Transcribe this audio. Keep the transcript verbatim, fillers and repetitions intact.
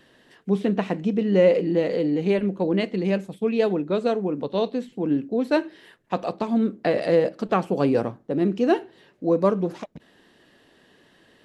بص انت هتجيب ال- ال- اللي هي المكونات اللي هي الفاصوليا والجزر والبطاطس والكوسه، هتقطعهم آه، آه، قطع صغيره، تمام كده. وبرضو